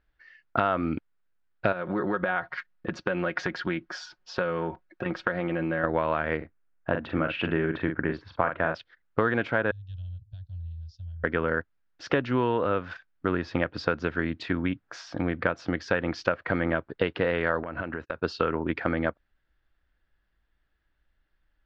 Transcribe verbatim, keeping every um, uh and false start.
Um, uh, we're we're back. It's been like six weeks, so thanks for hanging in there while I had too much to do to produce this podcast. But we're gonna try to get on it back on a semi-regular schedule of releasing episodes every two weeks, and we've got some exciting stuff coming up. A K A our one hundredth episode will be coming up